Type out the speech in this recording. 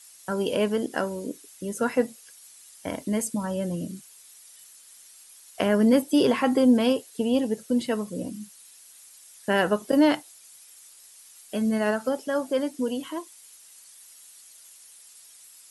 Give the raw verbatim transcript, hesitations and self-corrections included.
أو يقابل أو يصاحب آه، ناس معينة يعني. آه، والناس دي إلى حد ما كبير بتكون شبهه يعني. فبقتنع إن العلاقات لو كانت مريحة